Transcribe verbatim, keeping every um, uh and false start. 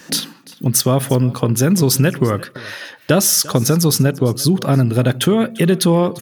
Und zwar von Consensus Network. Das Consensus Network sucht einen Redakteur, Editor